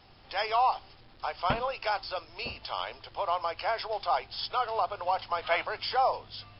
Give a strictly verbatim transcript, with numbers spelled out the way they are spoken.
Day off. I finally got some me time to put on my casual tights, snuggle up, and watch my favorite shows.